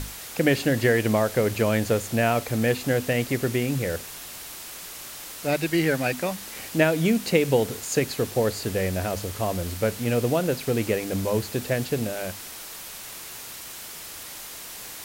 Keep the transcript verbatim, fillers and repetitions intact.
Commissioner Jerry DeMarco joins us now. Commissioner, thank you for being here. Glad to be here, Michael. Now, you tabled six reports today in the House of Commons, but, you know, the one that's really getting the most attention, uh,